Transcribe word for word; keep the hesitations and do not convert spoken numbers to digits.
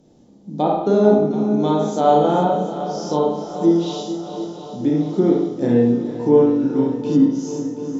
Butter Masala, Saltish Beancurd and Kueh Lupis